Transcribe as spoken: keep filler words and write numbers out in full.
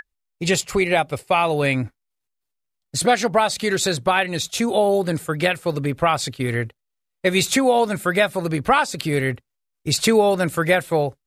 He just tweeted out the following. The special prosecutor says Biden is too old and forgetful to be prosecuted. If he's too old and forgetful to be prosecuted, he's too old and forgetful